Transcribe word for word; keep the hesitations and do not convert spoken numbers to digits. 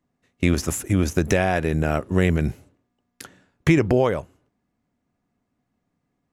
He was the he was the dad in uh, Raymond. Peter Boyle.